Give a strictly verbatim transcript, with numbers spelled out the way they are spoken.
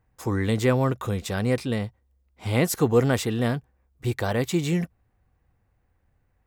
फुडलें जेवण खंयच्यान येतलें हेंच खबर नाशिल्ल्यान भिकाऱ्याची जीण